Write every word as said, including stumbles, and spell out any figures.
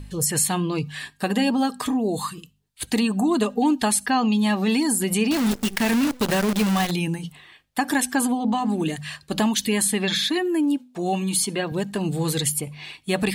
со мной, когда я была крохой. В три года он таскал меня в лес за деревней и кормил по дороге малиной. Так рассказывала бабуля, потому что я совершенно не помню себя в этом возрасте. Я